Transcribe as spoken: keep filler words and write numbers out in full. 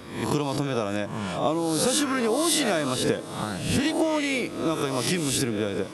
車止めたらね、あの久しぶりに恩師に会いまして、ヘリコーになんか今勤務してるみたいで。